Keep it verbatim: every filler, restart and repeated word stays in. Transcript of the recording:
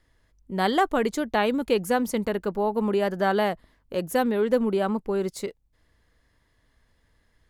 நல்லா படிச்சும் டைமுக்கு எக்ஸாம் சென்டருக்கு போக முடியாததால எக்ஸாம் எழுத முடியாம போயிருச்சு.